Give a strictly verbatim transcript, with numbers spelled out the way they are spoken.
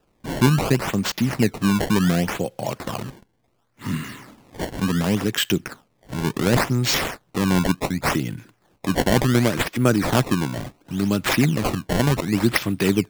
Filmset von Steve McQueen hier mal vor Ort waren. Hm. Und genau sechs Stück. Also erstens neunundsiebzig zehn. Die zweite Nummer ist immer die Fackelnummer. Nummer zehn ist im Bahnhof im Besitz von David